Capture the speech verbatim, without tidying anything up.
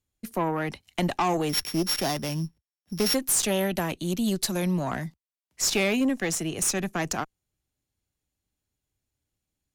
forward and always keep striving. Visit strayer dot e d u to learn more. Strayer University is certified to